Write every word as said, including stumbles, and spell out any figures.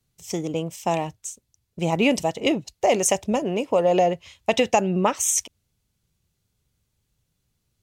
feeling för att vi hade ju inte varit ute eller sett människor eller varit utan mask.